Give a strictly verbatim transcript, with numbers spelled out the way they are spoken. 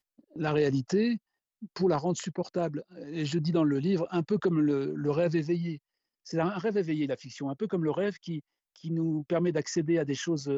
la réalité pour la rendre supportable. Et je dis dans le livre, un peu comme le, le rêve éveillé. C'est un rêve éveillé, la fiction, un peu comme le rêve qui, qui nous permet d'accéder à des choses